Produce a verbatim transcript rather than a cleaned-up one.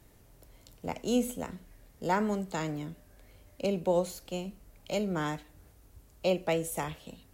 La isla, la montaña, el bosque, el mar, el paisaje.